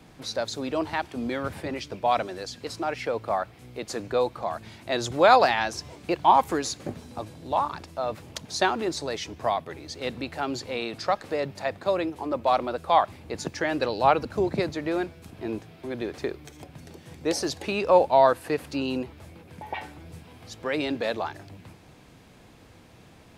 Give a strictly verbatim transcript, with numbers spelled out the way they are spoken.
stuff, so we don't have to mirror finish the bottom of this. It's not a show car, it's a go car. As well as it offers a lot of sound insulation properties. It becomes a truck bed type coating on the bottom of the car. It's a trend that a lot of the cool kids are doing, and we're gonna do it too. This is P O R fifteen spray-in bed liner.